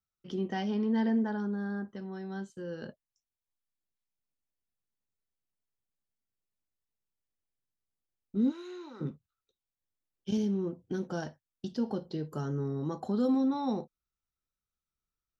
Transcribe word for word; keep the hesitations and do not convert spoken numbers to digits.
的に大変になるんだろうなって思います。うん。えーでも、なんか、いとこっていうか、あの、まあ、子供の